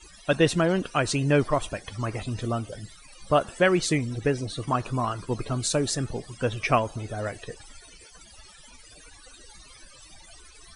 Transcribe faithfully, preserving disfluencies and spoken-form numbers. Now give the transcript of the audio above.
At this moment I see no prospect of my getting to London, but very soon the business of my command will become so simple that a child may direct it.